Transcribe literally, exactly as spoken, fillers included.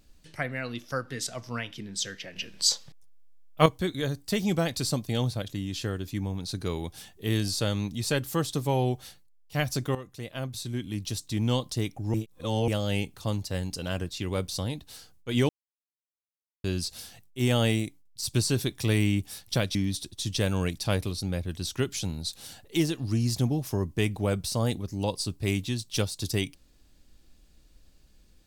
primarily purpose of ranking in search engines. Uh, taking you back to something else actually you shared a few moments ago is um, you said, first of all, categorically, absolutely just do not take raw A I content and add it to your website. But you also is A I specifically chat used to generate titles and meta descriptions. Is it reasonable for a big website with lots of pages just to take